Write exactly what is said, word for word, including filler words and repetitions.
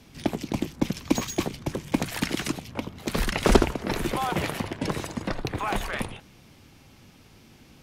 Flashbang.